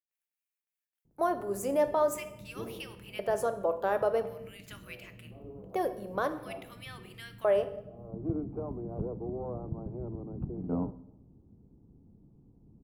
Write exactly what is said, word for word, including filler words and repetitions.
মই বুজি নাপাওঁ যে কিয় সেই অভিনেতাজন বঁটাৰ বাবে মনোনীত হৈ থাকে। তেওঁ ইমান মধ্যমীয়া অভিনয় কৰে।